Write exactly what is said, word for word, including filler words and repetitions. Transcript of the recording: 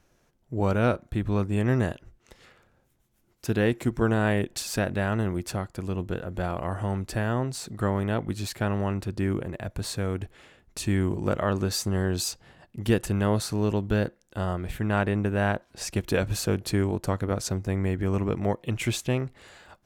What up, people of the internet? Today, Cooper and I sat down and we talked a little bit about our hometowns growing up. We just kind of wanted to do an episode to let our listeners get to know us a little bit. Um, if you're not into that, skip to episode two. We'll talk about something maybe a little bit more interesting.